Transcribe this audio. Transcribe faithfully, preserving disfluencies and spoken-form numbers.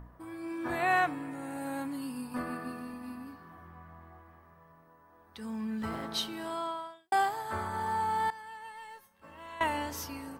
Remember me. Don't let your life pass you